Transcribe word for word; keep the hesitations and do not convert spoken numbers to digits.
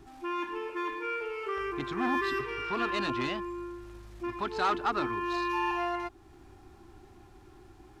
Its roots, full of energy, puts out other roots.